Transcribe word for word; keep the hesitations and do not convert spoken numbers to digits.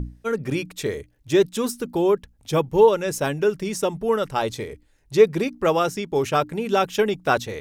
પણ ગ્રીક છે, જે ચુસ્ત કોટ, ઝભ્ભો અને સેન્ડલથી સંપૂર્ણ થાય છે, જે ગ્રીક પ્રવાસી પોશાકની લાક્ષણિકતા છે.